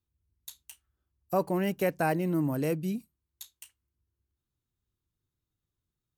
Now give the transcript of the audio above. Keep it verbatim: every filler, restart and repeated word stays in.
ọkùnrin kẹta nínú mọ̀lẹ́bí.